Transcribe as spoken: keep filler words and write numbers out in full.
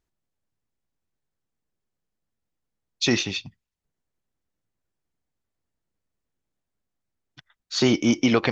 Sí, sí, sí. Sí, y, y lo que